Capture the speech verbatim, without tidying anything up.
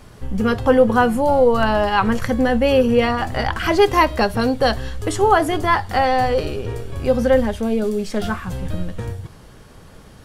ديما تقول له برافو عملت خدمه باهيه حاجات هكا فهمت باش هو زاده يغزر لها شويه ويشجعها في خدمتها.